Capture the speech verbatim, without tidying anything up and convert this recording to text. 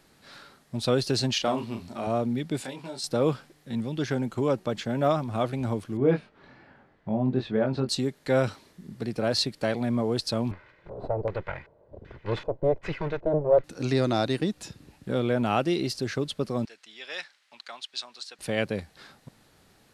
Und so ist das entstanden. Äh, wir befinden uns da in wunderschönen Kurort Bad Schönau am Haflingerhof Luev. Und es werden so circa bei die dreißig Teilnehmer alles zusammen sind da dabei. Was verbirgt sich unter dem Wort Leonardi-Ritt? Ja, Leonardi ist der Schutzpatron der Tiere und ganz besonders der Pferde.